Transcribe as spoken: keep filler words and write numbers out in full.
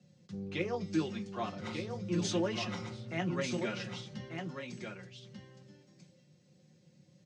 Gale Building Products. Gale Insulation and rain gutters. And rain gutters.